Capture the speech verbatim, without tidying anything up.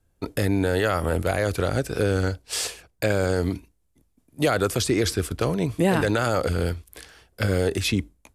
En uh, ja, en wij uiteraard. Uh, uh, ja, dat was de eerste vertoning. Ja. En daarna uh, uh, is hij